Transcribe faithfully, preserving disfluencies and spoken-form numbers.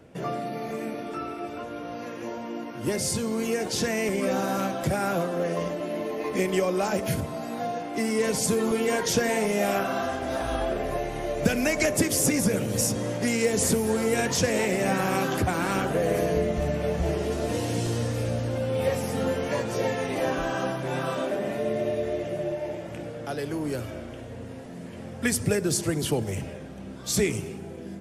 Yes, we are carrying in your life. Yes, we are the negative seasons. Yes, we are carrying. Hallelujah. Please play the strings for me. See.